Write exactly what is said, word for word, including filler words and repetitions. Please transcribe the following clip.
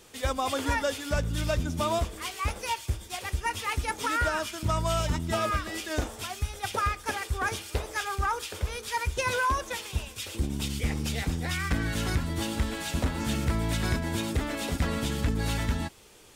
Yeah, mama, you like, you like, you like this, mama? I like it. You look good like your pa. You're dancing, mama. You can't believe this. I mean, your pa could have roast me, could have roast me, could have killed roast me. Yes, yes, yes.